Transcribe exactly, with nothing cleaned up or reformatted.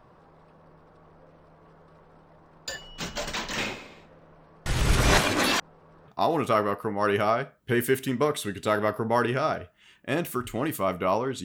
I want to talk about Cromartie High. Pay fifteen bucks so we can talk about Cromartie High. And for twenty-five dollars,